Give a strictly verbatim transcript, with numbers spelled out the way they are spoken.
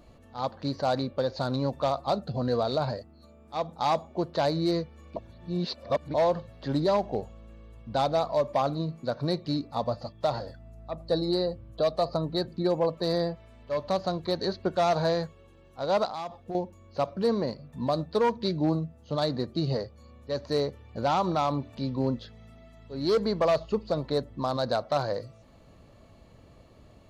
आपकी सारी परेशानियों का अंत होने वाला है। अब आपको चाहिए और चिड़ियाओं को दाना और पानी रखने की आवश्यकता है। अब चलिए चौथा संकेत की ओर बढ़ते हैं। चौथा संकेत इस प्रकार है, अगर आपको सपने में मंत्रों की गूंज सुनाई देती है, जैसे राम नाम की गूंज, तो ये भी बड़ा शुभ संकेत माना जाता है।